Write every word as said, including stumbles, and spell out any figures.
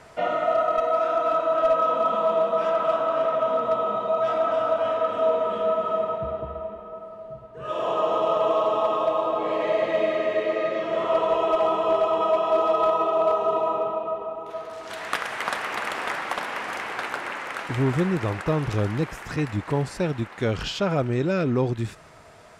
Vous venez d'entendre un extrait du concert du chœur Charamela lors du